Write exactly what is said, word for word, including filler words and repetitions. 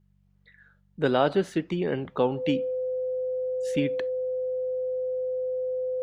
The largest city and county seat